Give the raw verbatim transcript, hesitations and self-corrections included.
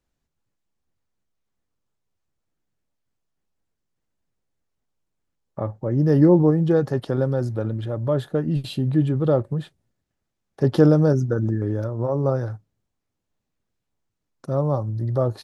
Bak bak yine yol boyunca tekerleme ezberlemiş. Ha, başka işi gücü bırakmış. Tekerleme ezberliyor ya. Vallahi ya. Tamam. Bak